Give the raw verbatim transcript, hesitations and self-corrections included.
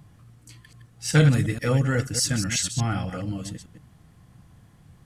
Suddenly the elder at the center smiled almost